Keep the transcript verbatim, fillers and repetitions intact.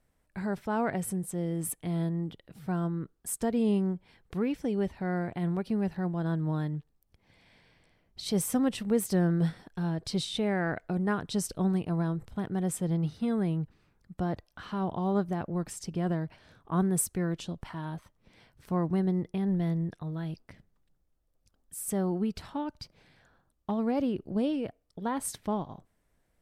her flower essences, and from studying briefly with her and working with her one-on-one, she has so much wisdom uh, to share, not just only around plant medicine and healing, but how all of that works together on the spiritual path for women and men alike. So we talked already way last fall